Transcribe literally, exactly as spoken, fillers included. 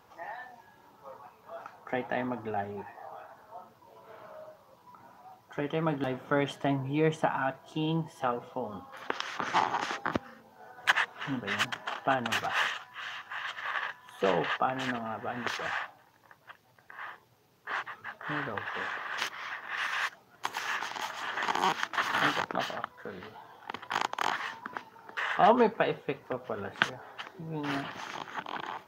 Try tayo mag-live. Try tayo mag-live first time here sa aking cellphone. Ano ba yan? Paano ba? So, paano na nga ba? Ano ba? Ano daw po? Ano ba ako actually? Oh, may pa-effect pa pala siya. Sige nga.